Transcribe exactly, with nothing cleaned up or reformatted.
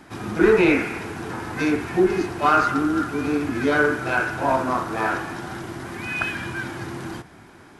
bring in the foolish person to the real platform of life.